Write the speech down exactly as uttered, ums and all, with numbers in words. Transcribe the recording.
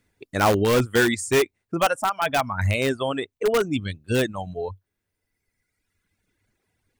and I was very sick. Because by the time I got my hands on it, it wasn't even good no more.